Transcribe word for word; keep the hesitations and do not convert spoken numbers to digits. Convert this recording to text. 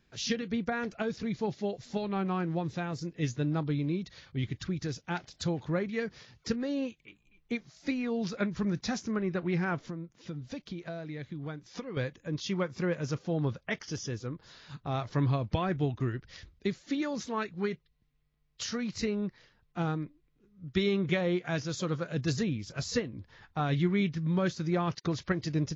Should it be banned? oh three four four, four nine nine, one thousand is the number you need, or you could tweet us at Talk Radio. To me, it feels, and from the testimony that we have from, from Vicky earlier, who went through it, and she went through it as a form of exorcism uh, from her Bible group, it feels like we're treating um, being gay as a sort of a, a disease, a sin. Uh, you read most of the articles printed in